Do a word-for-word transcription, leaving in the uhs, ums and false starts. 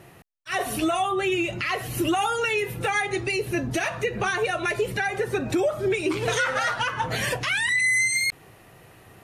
I slowly, I slowly started to be seduced by him. Like he started to seduce me.